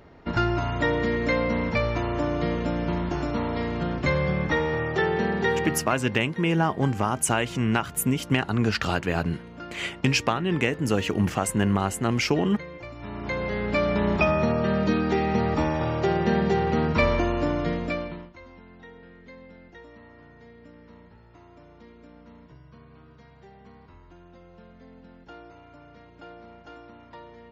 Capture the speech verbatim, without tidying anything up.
Beispielsweise Denkmäler und Wahrzeichen nachts nicht mehr angestrahlt werden. In Spanien gelten solche umfassenden Maßnahmen schon.